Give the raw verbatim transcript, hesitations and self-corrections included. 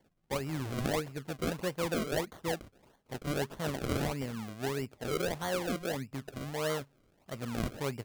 or you has the potential for the right ship to kind of turn on and really go to a higher level and become more of a mentor